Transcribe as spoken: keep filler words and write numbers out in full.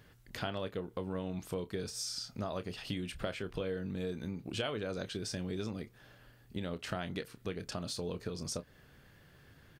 kind of like a, a roam focus, not like a huge pressure player in mid. And Xiao Weijia is actually the same way. He doesn't like, you know, try and get like a ton of solo kills and stuff.